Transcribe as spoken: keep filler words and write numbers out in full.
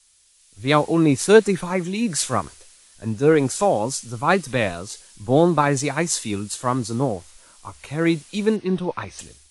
We are only thirty-five leagues from it, and during thaws the white bears, borne by the ice fields from the north, are carried even into Iceland.